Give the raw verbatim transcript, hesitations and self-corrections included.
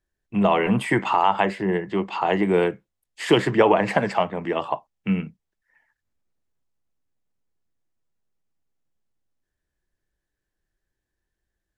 老人去爬还是就爬这个设施比较完善的长城比较好。嗯。